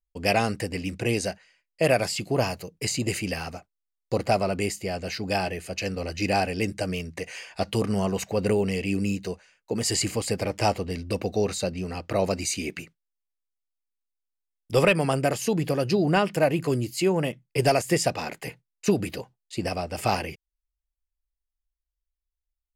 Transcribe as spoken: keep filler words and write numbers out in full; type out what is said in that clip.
garante dell'impresa, era rassicurato e si defilava. Portava la bestia ad asciugare facendola girare lentamente attorno allo squadrone riunito come se si fosse trattato del dopocorsa di una prova di siepi. «Dovremmo mandar subito laggiù un'altra ricognizione e dalla stessa parte. Subito!» si dava da fare.